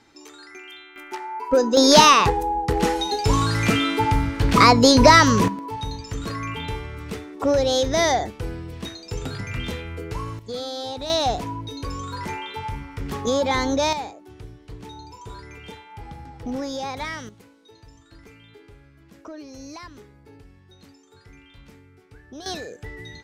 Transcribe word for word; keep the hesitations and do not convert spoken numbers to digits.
புதிய, அதிகம், குறைவு, ஏறு, இறங்கு, உயரம், குள்ளம், நில்.